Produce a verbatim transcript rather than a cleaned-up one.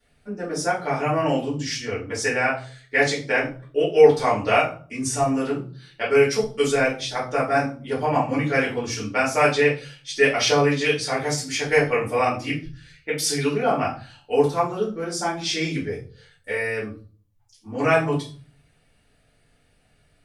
Ben de mesela kahraman olduğunu düşünüyorum. Mesela gerçekten o ortamda insanların ya böyle çok özel işte hatta ben yapamam Monika ile konuşun. Ben sadece işte aşağılayıcı sarkastik bir şaka yaparım falan deyip hep sıyrılıyor ama ortamların böyle sanki şeyi gibi e, moral motiv